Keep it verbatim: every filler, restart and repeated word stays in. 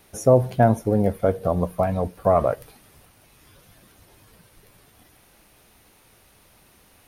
a self-cancelling effect on the final product.